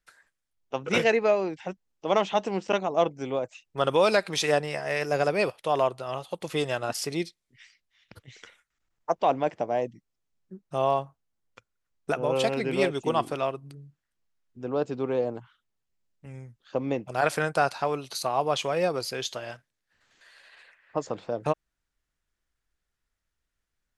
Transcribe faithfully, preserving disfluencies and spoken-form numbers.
طب دي غريبه قوي بتحط. طب انا مش حاطط المشترك على الارض دلوقتي. ما انا بقول لك مش يعني الاغلبيه بيحطوه على الارض، انا هتحطه فين يعني، على السرير؟ حطه على المكتب عادي. اه. لا ما هو آه بشكل كبير بيكون في دلوقتي. الارض. دلوقتي دوري انا. مم. خمنت. انا عارف ان انت هتحاول تصعبها شويه بس قشطه يعني. حصل فعلا.